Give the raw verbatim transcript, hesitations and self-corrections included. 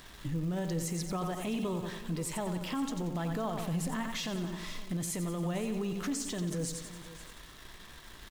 who murders his brother Abel and is held accountable by God for his action. In a similar way, we Christians, as